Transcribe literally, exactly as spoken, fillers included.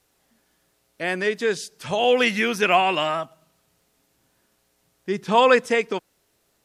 And they just totally use it all up. They totally take the